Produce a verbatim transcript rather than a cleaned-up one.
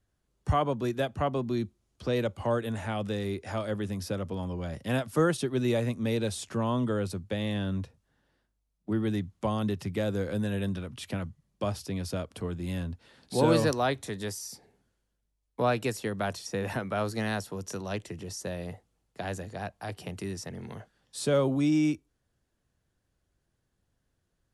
probably that probably played a part in how they how everything set up along the way. And at first, it really I think made us stronger as a band. We really bonded together, and then it ended up just kind of busting us up toward the end. What so, was it like to just? Well, I guess you're about to say that, but I was going to ask, what's it like to just say, guys, I got I can't do this anymore. So we.